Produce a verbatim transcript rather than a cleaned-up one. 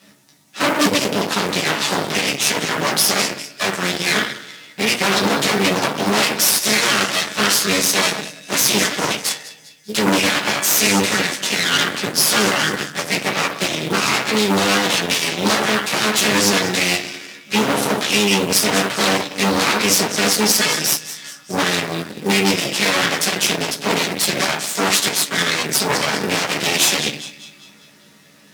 How many people come to your homepage of your website every year? And you guys look at me with a blank stare at first and say, what's your point? Do we have that same kind of care and concern, I think, about the mahogany wood and the leather couches and the beautiful paintings that are put in lobbies of businesses, when maybe the care and attention is put into that first experience or that navigation?